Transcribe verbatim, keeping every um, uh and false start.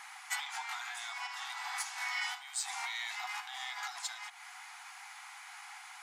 music में अपने culture